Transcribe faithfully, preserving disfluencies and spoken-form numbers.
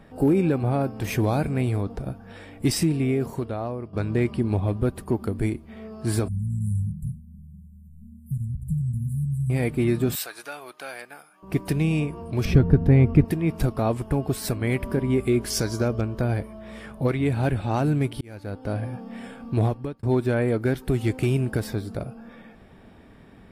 कोई लम्हा दुश्वार नहीं होता, इसीलिए खुदा और बंदे की मोहब्बत को कभी ज़बान है कि ये जो सजदा होता है ना, कितनी मुशक्कतें, कितनी थकावटों को समेट कर ये एक सजदा बनता है और ये हर हाल में किया जाता है। मोहब्बत हो जाए अगर तो यकीन का सजदा,